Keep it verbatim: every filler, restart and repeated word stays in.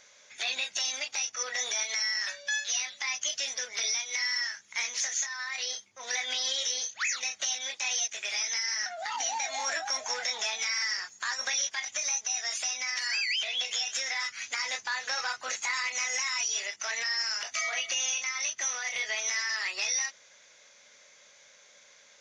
ரெண்டு தேன் மிட்டாய் கொடுங்கண்ணா, என் பாக்கெட்டின் துட்டு இல்லண்ணா. ஐம் சோ சாரி, உங்களை மீறி இந்த தேன் மிட்டாய் ஏத்துக்கிறேண்ணா. இந்த முறுக்கும் கொடுங்கண்ணா, பாகுபலி படத்துல தேவசேனா. ரெண்டு கேஜுரா நாலு பால்கோவா கொடுத்தா நல்லா இருக்கும்ண்ணா. போயிட்டு நாளைக்கும் வருவேண்ணா. எல்லாம்